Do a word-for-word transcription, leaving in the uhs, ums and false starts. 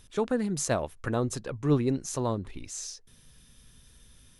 Chopin himself pronounced it a brilliant salon piece.